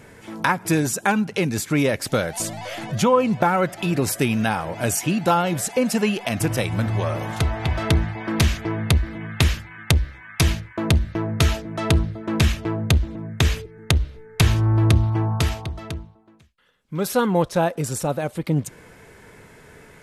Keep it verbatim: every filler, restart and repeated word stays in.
Actors and industry experts. Join Barrett Edelstein now as he dives into the entertainment world. Musa Mota is a South African